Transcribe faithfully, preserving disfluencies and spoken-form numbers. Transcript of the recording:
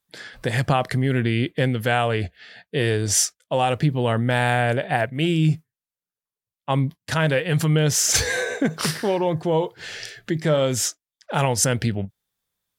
the hip hop community in the Valley is a lot of people are mad at me. I'm kind of infamous, quote unquote, because I don't send people